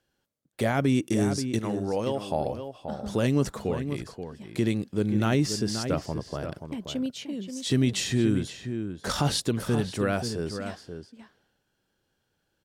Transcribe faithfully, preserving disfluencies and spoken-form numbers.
Gabby is Gabby in a is royal, in a hall, royal hall, playing with corgis, corgis getting the getting nicest, the nicest stuff on the planet. On the yeah, planet. Jimmy Choo's. Jimmy Choo's. Custom fitted dresses. dresses. Yeah.